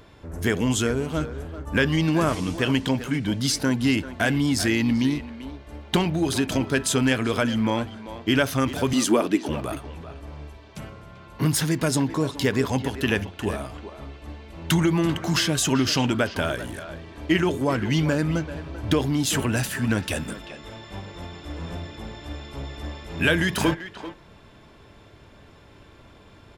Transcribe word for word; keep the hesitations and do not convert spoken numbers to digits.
Vers onze heures, la nuit noire ne permettant plus de distinguer amis et ennemis, tambours et trompettes sonnèrent le ralliement et la fin provisoire des combats. On ne savait pas encore qui avait remporté la victoire. Tout le monde coucha sur le champ de bataille et le roi lui-même dormit sur l'affût d'un canon. La lutte